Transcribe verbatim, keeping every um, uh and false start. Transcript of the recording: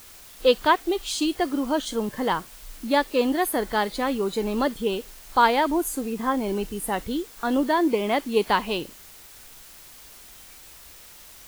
एकात्मिक शीतगृह शृंखला या केंद्र सरकारच्या योजनेमध्ये पायाभूत सुविधा निर्मितीसाठी अनुदान देण्यात येत आहे.